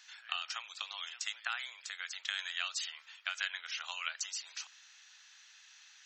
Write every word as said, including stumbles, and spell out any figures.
啊，川普总统已经答应这个金正恩的邀请，要在那个时候来进行